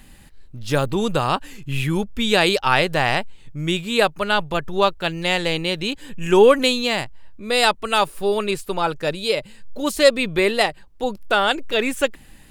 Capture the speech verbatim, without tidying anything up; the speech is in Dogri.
जदूं दा यूपीआई आए दा ऐ, मिगी अपना बटुआ कन्नै लेने दी लोड़ नेईं ऐ। में अपना फोन इस्तेमाल करियै कुसै बी बेल्लै भुगतान करी सकनां।